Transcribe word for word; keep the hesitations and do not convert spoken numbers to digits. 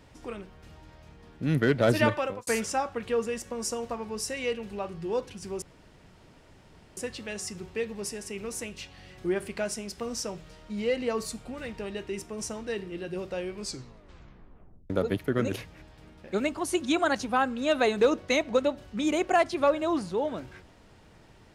Procurando. Hum, verdade. Você já né? parou Nossa. pra pensar? Porque eu usei a expansão, tava você e ele um do lado do outro. Se você, se você tivesse sido pego, você ia ser inocente. Eu ia ficar sem expansão. E ele é o Sukuna, então ele ia ter expansão dele. Ele ia derrotar eu e você. Ainda bem que pegou nele. Eu nem consegui, mano, ativar a minha, velho. Não deu tempo. Quando eu mirei pra ativar, o Inê usou, mano.